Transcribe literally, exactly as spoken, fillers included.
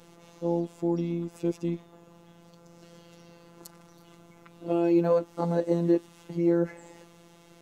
Oh, forty, fifty. Uh, you know what? I'm going to end it here.